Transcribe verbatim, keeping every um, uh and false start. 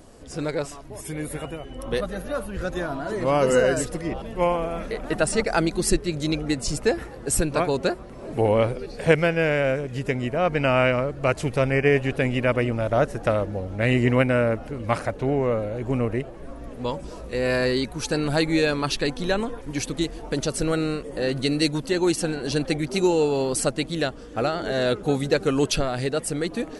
Zenakaz? Zenez erratea. Erratea zira, zu erratea. Ba, justuki. Eta ziek amikuzetik dinik betzizte? Zentako ote? Bo, hemen jiten gira, bena batzutan ere juten gira Baionarat, eta bo, nahi ginuen markatu egun hori. Bon, e, ikusten haigu maskaikilan, justuki pentsatzen nuen e, jende gutiago izan, jente gutiago zatekila, hala, e, Covidak lotxa hedatzen baitu,